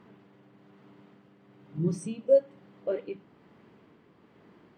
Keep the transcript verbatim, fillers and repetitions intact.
मुसीबत और